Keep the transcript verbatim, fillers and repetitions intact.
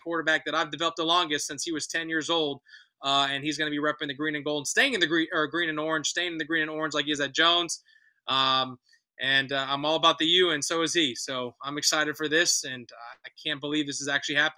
quarterback that I've developed the longest since he was ten years old. Uh, and he's going to be repping the green and gold, staying in the green or green and orange, staying in the green and orange like he is at Jones. Um, and uh, I'm all about the U, and so is he. So I'm excited for this, and uh, I can't believe this is actually happening.